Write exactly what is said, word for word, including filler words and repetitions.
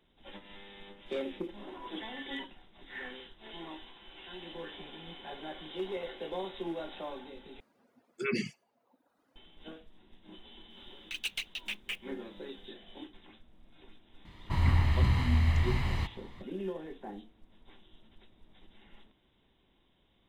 این لوح سنگ